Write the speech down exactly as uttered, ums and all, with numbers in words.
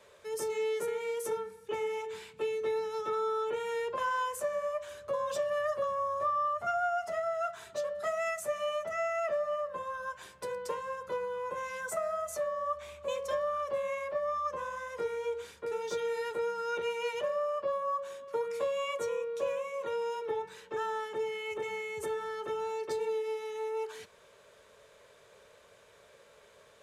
Je suis essoufflée, ignorant le passé. Conjurant vos dieux, je précédais le moi. Toute conversation et donner mon avis. Que je voulais le bon pour critiquer le monde avec des involtures.